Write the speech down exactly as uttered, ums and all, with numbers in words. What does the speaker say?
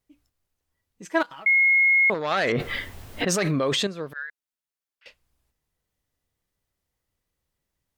He's kind of I don't know why. His like motions were very